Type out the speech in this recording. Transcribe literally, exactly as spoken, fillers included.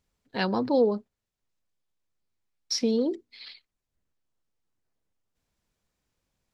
É uma boa. Sim.